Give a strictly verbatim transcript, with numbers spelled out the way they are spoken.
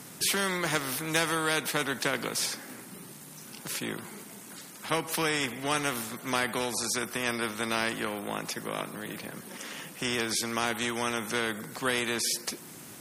This room have never read Frederick Douglass. A few. Hopefully one of my goals is at the end of the night you'll want to go out and read him. He is, in my view, one of the greatest